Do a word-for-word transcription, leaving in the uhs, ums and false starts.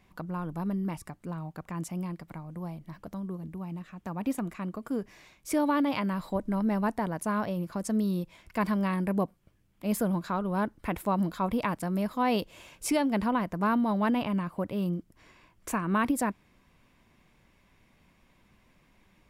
กับเราหรือว่ามันแมทช์กับเรากับการใช้งานกับเราด้วยนะก็ต้องดูกันด้วยนะคะแต่ว่าที่สำคัญก็คือเชื่อว่าในอนาคตเนาะแม้ว่าแต่ละเจ้าเองเขาจะมีการทำงานระบบในส่วนของเขาหรือว่าแพลตฟอร์มของเขาที่อาจจะไม่ค่อยเชื่อมกันเท่าไหร่แต่ว่ามองว่าในอนาคตเองสามารถที่จะ